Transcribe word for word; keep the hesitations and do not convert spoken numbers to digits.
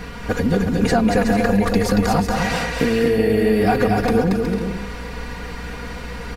akan jedhu isa isa kan murteessan ta'a haa gammaddu